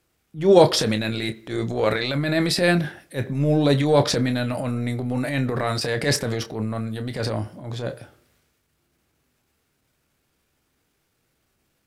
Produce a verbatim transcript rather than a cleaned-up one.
juokseminen liittyy vuorille menemiseen. Et mulle juokseminen on niin kuin mun endurance ja kestävyyskunnon, ja mikä se on? Onko se...